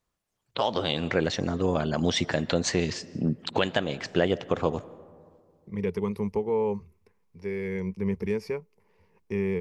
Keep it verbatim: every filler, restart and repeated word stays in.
Todo en relacionado a la música. Entonces, mm, cuéntame, expláyate, por favor. Mira, te cuento un poco de, de mi experiencia. Eh,